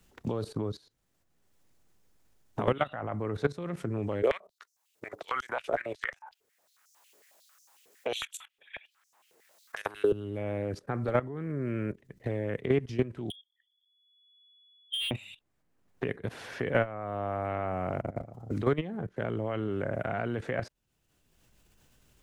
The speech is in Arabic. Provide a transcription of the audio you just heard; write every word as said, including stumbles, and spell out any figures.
بُص، بُص هاقول لك على processor في الموبايلات وتقول لي ده في أنهي فئة. الSnapdragon آآ eight gen two. ماشي. فئ فئة دنيا، الفئة اللي هو ال أقل فئة س